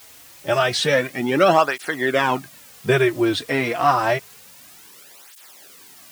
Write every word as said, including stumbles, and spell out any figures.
And I said, and you know how they figured out that it was A I?